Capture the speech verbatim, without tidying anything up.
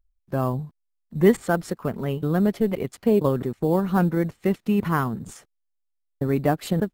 though. This subsequently limited its payload to four hundred fifty pounds. The reduction of